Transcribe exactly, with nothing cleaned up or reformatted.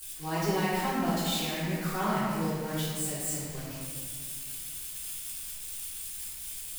Why did I come but to share in your crime, the old merchant said simply.